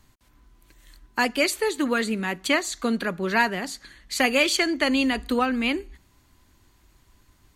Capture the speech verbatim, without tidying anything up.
Aquestes dues imatges contraposades segueixen tenint actualment